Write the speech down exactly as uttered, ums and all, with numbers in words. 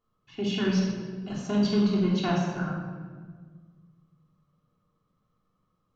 Fisher's Ascension to the Chestnut.